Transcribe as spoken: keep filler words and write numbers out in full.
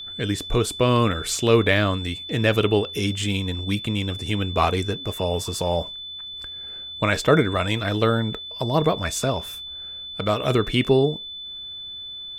at least postpone or slow down the inevitable aging and weakening of the human body that befalls us all. When I started running, I learned a lot about myself, about other people,